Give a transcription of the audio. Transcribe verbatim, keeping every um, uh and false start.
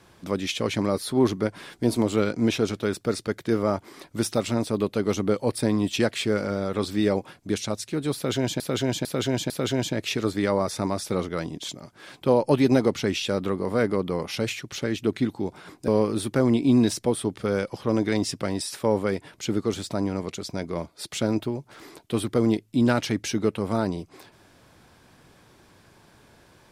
dwadzieścia osiem lat służby, więc może myślę, że to jest perspektywa wystarczająca do tego, żeby ocenić, jak się rozwijał Bieszczadzki Oddział Straży Granicznej, Straży Granicznej, Straży Granicznej, Straży Granicznej, jak się rozwijała sama Straż Graniczna. To od jednego przejścia drogowego do sześciu przejść, do kilku, to zupełnie inny sposób ochrony granicy państwowej przy wykorzystaniu nowoczesnego sprzętu, to zupełnie inaczej przygotowani